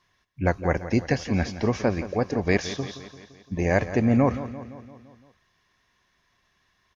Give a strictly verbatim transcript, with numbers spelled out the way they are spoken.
La cuarteta es una estrofa de cuatro versos de arte menor.